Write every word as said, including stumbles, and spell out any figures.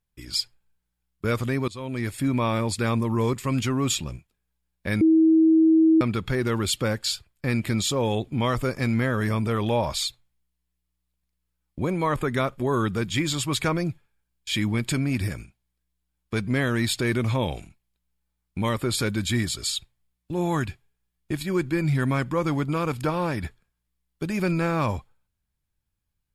Bethany was only a few miles down the road from Jerusalem, and come to pay their respects and console Martha and Mary on their loss. When Martha got word that Jesus was coming, she went to meet him, but Mary stayed at home. Martha said to Jesus, "Lord, if you had been here, my brother would not have died. But even now,